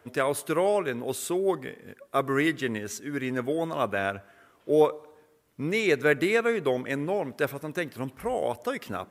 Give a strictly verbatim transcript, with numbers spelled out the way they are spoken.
till Australien och såg aborigines, urinvånarna där, och nedvärderar ju dem enormt därför att han tänkte att de pratar ju knappt.